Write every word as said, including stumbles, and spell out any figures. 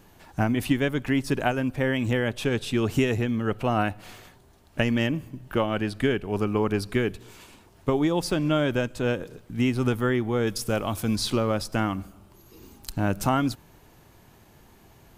Um, if you've ever greeted Alan Perring here at church, you'll hear him reply, "Amen, God is good," or "the Lord is good." But we also know that uh, these are the very words that often slow us down. Uh, times